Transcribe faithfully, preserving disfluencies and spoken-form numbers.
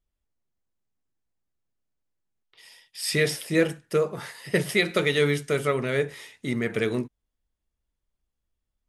Sí es cierto, es cierto que yo he visto eso alguna vez y me pregunto